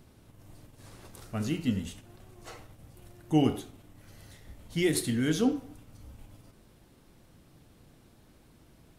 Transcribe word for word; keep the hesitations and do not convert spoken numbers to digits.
Man sieht die nicht. Gut. Hier ist die Lösung.